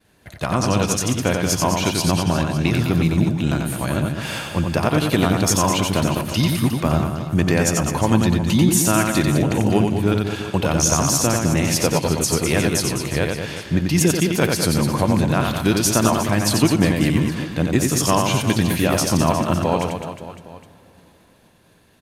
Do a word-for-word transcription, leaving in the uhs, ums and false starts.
Da soll das Triebwerk des Raumschiffs nochmal mehrere Minuten lang feuern und dadurch gelangt das Raumschiff dann auf die Flugbahn, mit der es am kommenden Dienstag den Mond umrunden wird und am Samstag nächster Woche zur Erde zurückkehrt. Mit dieser Triebwerkszündung kommende Nacht wird es dann auch kein Zurück mehr geben, dann ist das Raumschiff mit den vier Astronauten an Bord